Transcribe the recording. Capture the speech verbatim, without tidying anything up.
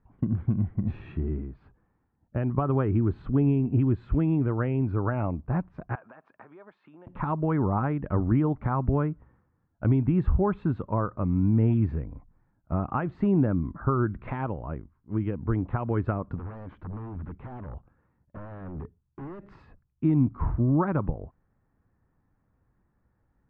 Jeez. And by the way, he was swinging. He was swinging the reins around. That's that's. Have you ever seen a cowboy ride? A real cowboy? I mean, these horses are amazing. Uh, I've seen them herd cattle. I we get bring cowboys out to the ranch to move the cattle, and it's incredible.